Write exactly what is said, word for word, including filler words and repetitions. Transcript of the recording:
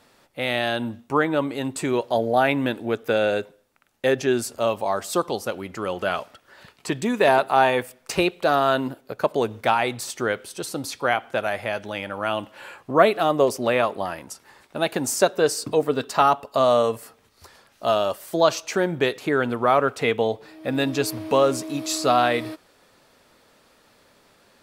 and bring them into alignment with the edges of our circles that we drilled out. To do that, I've taped on a couple of guide strips, just some scrap that I had laying around, right on those layout lines. Then I can set this over the top of a flush trim bit here in the router table and then just buzz each side